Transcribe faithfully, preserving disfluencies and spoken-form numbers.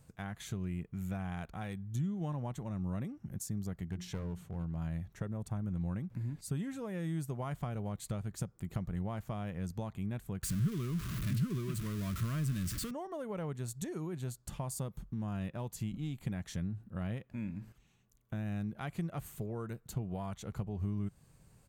actually that. I do want to watch it when I'm running. It seems like a good show for my treadmill time in the morning. Mm-hmm. So usually I use the Wi-Fi to watch stuff, except the company Wi-Fi is blocking Netflix and Hulu, and Hulu is where Log Horizon is. So normally what I would just do is just toss up my L T E connection, right? Mm. And I can afford to watch a couple Hulu.